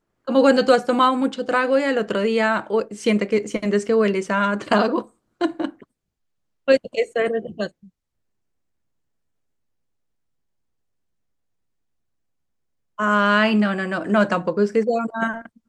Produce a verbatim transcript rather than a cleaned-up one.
Como cuando tú has tomado mucho trago y al otro día o- siente que, sientes que hueles a trago. Pues eso era el caso. Ay, no, no, no, no, tampoco es que sea una.